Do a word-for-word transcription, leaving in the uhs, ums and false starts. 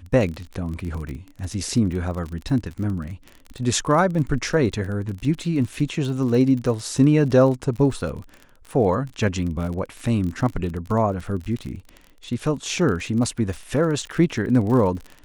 begged Don Quixote, as he seemed to have a retentive memory, to describe and portray to her the beauty and features of the lady Dulcinea del Toboso, for, judging by what fame trumpeted abroad of her beauty, she felt sure she must be the fairest creature in the world,